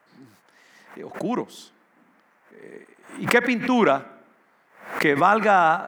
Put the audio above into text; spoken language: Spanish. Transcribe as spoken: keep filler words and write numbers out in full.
oscuros. ¿Y qué pintura que valga